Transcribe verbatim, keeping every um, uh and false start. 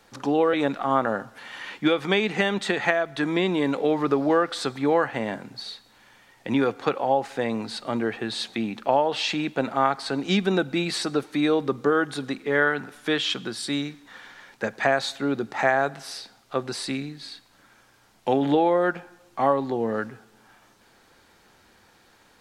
glory and honor. You have made him to have dominion over the works of your hands, and you have put all things under his feet, all sheep and oxen, even the beasts of the field, the birds of the air, and the fish of the sea that pass through the paths of the seas. O Lord, our Lord,